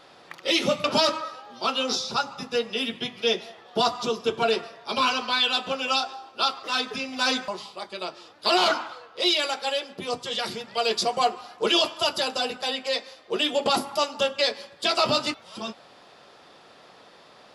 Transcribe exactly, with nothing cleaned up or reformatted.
এই হতে পথ মানুষ শান্তিতে নির্বিঘ্নে পথ চলতে পারে। আমার মায়েরা বোনেরা রাত নাই দিন নাই রাখে না, কারণ এই এলাকার এমপি হচ্ছে জাহিদ মালিক সবার। উনি অত্যাচারকারীকে, উনি বাস্তানদেরকে চাঁদাবাজি